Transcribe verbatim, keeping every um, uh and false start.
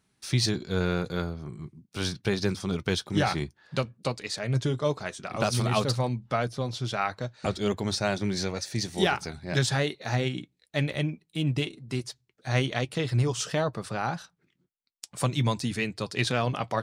vice-president uh, uh, van de Europese Commissie. Ja, dat, dat is hij natuurlijk ook. Hij is de oud-minister van, oud, van Buitenlandse Zaken. Oud-Eurocommissaris noemde hij zichzelf vicevoorzitter. Ja, ja, dus hij... hij en, en in de, dit... Hij, hij kreeg een heel scherpe vraag van iemand die vindt dat Israël een apart